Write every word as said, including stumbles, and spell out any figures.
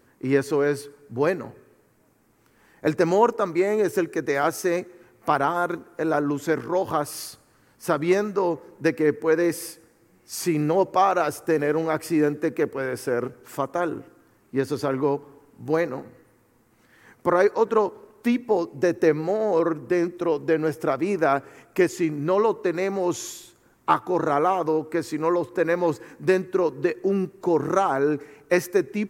Y eso es bueno. El temor también es el que te hace parar en las luces rojas, sabiendo de que puedes, si no paras, tener un accidente que puede ser fatal. Y eso es algo bueno. Pero hay otro tipo de temor dentro de nuestra vida que si no lo tenemos acorralado, que si no lo tenemos dentro de un corral, este tipo